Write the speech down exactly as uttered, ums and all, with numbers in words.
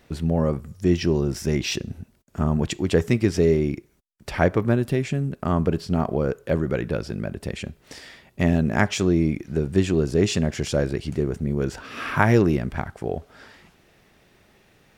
was more of visualization, um, which which I think is a type of meditation, um, but it's not what everybody does in meditation. And actually, the visualization exercise that he did with me was highly impactful